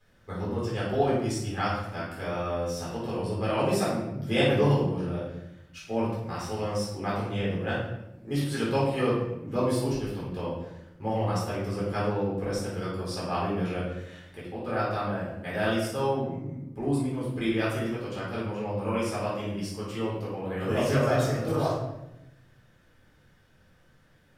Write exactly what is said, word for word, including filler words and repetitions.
hodnotenia po olympijských hrách, tak uh, sa toto rozoberalo. My sa vieme dlhodobo, že šport na Slovensku na tom nie je dobré. Myslím si, že Tokio veľmi slušne v tomto mohlo nastaviť to zrkadlo, presne tak, ako sa bavíme, že keď odrátame medailistov, plus minus pri viacej sme to čakali, možno od Rory Sabatini vyskočil, to bolo neuveriteľné.